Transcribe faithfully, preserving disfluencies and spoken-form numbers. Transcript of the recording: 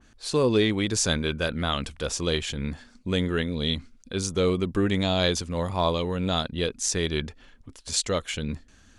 Slowly we descended that mount of desolation, lingeringly, as though the brooding eyes of Norhala were not yet sated with destruction.